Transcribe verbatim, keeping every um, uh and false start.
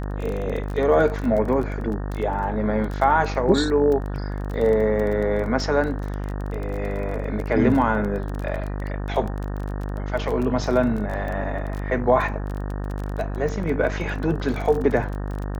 آه، ايه رأيك في موضوع الحدود؟ يعني ما ينفعش اقول بص له آه، مثلا آه، نكلمه مم. عن ال- الحب. ما ينفعش اقول له مثلا آه، حب واحدة. لا، لازم يبقى في حدود للحب ده.